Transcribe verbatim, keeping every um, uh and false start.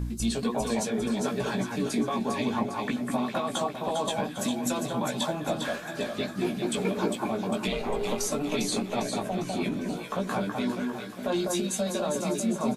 指出咗國際社會面臨一系列挑戰，包括氣候變化加速、多場戰爭同埋衝突，日益嚴重嘅困難嘅新技術帶來風險。佢強調，第二次世界大戰之後，